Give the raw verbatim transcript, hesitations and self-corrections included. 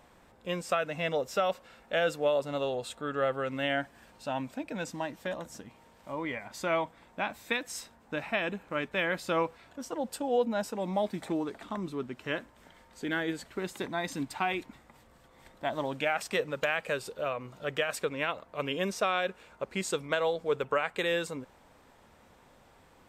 inside the handle itself, as well as another little screwdriver in there. So I'm thinking this might fit. Let's see. Oh yeah, so that fits the head right there. So this little tool, nice little multi-tool that comes with the kit. So now you just twist it nice and tight. That little gasket in the back has um, a gasket on the out on the inside, a piece of metal where the bracket is, and